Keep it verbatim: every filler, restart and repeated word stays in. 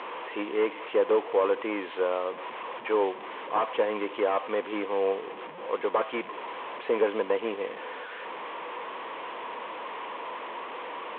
थी, एक या दो क्वालिटीज़ जो आप चाहेंगे कि आप में भी हों और जो बाकी सिंगर्स में नहीं हैं?